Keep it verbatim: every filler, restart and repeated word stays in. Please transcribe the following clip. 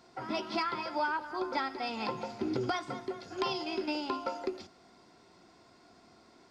ये क्या है वो आप खूब जानते हैं, बस मिलने